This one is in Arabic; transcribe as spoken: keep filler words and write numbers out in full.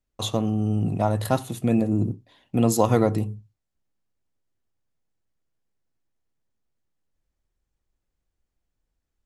عشان يعني تخفف من ال... من الظاهرة دي.